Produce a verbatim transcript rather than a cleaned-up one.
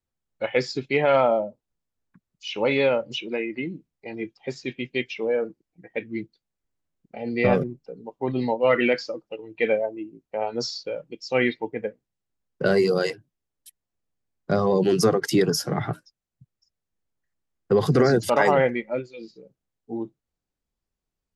بحس فيها شوية مش قليلين، يعني بتحس في فيك شوية حلوين، مع إن اه يعني المفروض الموضوع ريلاكس أكتر من كده، يعني كناس بتصيف وكده. ايوه ايوه. آه، هو منظره كتير الصراحه. طب اخد بس رايك في بصراحة حاجه. يعني ألزز.